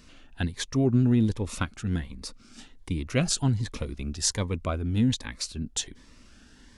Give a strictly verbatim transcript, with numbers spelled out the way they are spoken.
An extraordinary little fact remains: the address on his clothing discovered by the merest accident too.